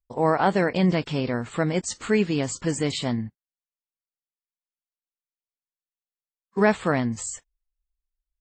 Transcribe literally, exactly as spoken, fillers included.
or other indicator from its previous position. Reference